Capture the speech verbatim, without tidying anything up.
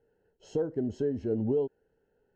Circumcision will